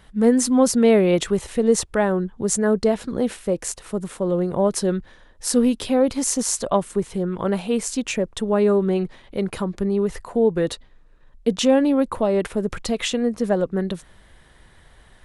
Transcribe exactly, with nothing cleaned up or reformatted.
Mensmore's marriage with Phyllis Brown was now definitely fixed for the following autumn, so he carried his sister off with him on a hasty trip to Wyoming in company with Corbett, a journey required for the protection and development of